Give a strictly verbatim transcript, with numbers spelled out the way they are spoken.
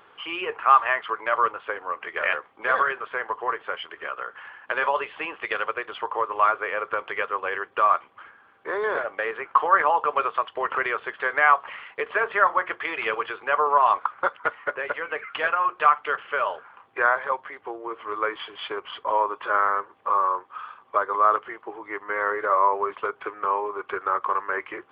he and Tom Hanks were never in the same room together, yeah. never yeah. in the same recording session together. And they have all these scenes together, but they just record the lines, they edit them together later, done. Yeah, yeah. Isn't that amazing? Corey Holcomb with us on Sports Radio six ten. Now, it says here on Wikipedia, which is never wrong, that you're the ghetto Doctor Phil. Yeah, I help people with relationships all the time. Um, like a lot of people who get married, I always let them know that they're not going to make it.